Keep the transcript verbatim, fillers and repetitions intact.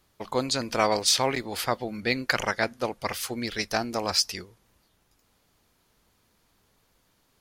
Pels balcons entrava el sol i bufava un vent carregat del perfum irritant de l'estiu.